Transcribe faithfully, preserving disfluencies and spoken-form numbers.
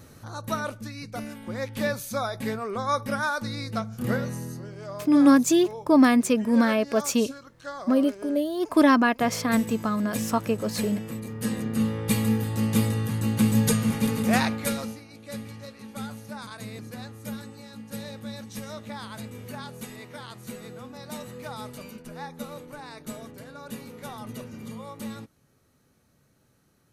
La partita, quel che so è che non l'ho gradita. नजिकको मान्छे गुमाएपछि मैले कुनै कुराबाट शान्ति पाउन सकेको छुइनँ।